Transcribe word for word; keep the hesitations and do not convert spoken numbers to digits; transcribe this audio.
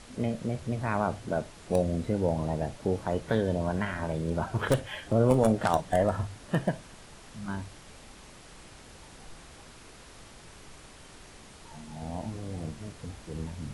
ไม่ไม่ไม่ทราบว่าแบบวงชื่อวงอะไรแบบฟูไฟเตอร์ในวันหน้าอะไรอย่างนี้ป่ะมันว่าวงเก่าไปป่ะมาอ๋อเออไม่คุ้นๆนะ